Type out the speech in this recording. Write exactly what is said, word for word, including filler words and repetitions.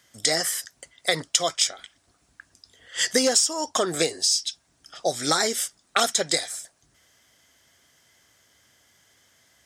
death, and torture. They are so convinced of life after death